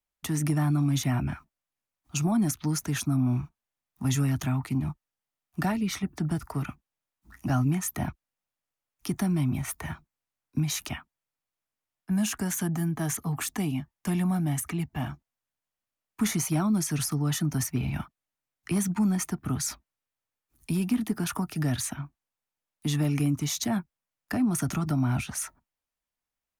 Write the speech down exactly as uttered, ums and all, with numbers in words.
Čius gyvenama žemė. Žmonės plūsta iš namų, važiuoja traukiniu, gali išlipti bet kur, gal mieste, kitame mieste, miške. Miškas sodintas aukštai, tolimame sklype. Pušys jaunos ir suluošintos vėjo. Jis būna stiprus. Jie girdi kažkokį garsą. Žvelgiant iš čia, kaimas atrodo mažas.